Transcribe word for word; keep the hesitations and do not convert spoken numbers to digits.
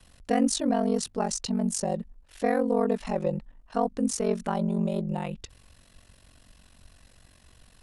Then Sir Melius blessed him and said, Fair Lord of Heaven, help and save thy new-made knight.